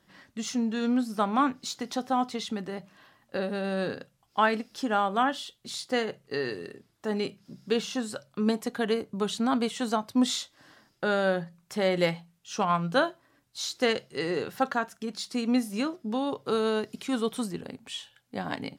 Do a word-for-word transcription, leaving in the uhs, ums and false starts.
düşündüğümüz zaman işte Çatalçeşme'de e, aylık kiralar işte e, hani beş yüz metrekare başına beş yüz altmış e, T L şu anda. İşte e, fakat geçtiğimiz yıl bu e, iki yüz otuz liraymış. Yani